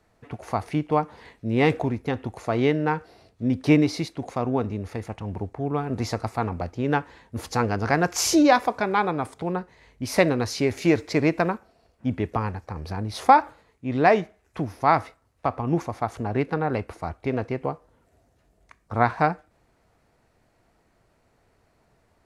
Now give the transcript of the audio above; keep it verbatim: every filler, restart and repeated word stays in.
toko fahafito a ny un Corinthiens toko fahenina ny Genesis toko faharoa andiny faefatra amby roapolo ny resaka fanambadiana ny fitsanganjakana tsy afaka nanana fotoana isainana sy fieritseretana ibebahana tamin'izany izy fa ilay tovavy mpampanofa fafinaretana lay mpivaritena teto a raha